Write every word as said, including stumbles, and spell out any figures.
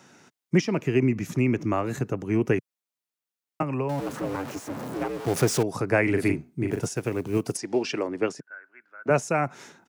מי שמכירים מבפנים את מערכת הבריאות הישראלית, לא נפלו מהכיסא. פרופסור חגי לוין, מבית הספר לבריאות הציבור של האוניברסיטה העברית והדסה,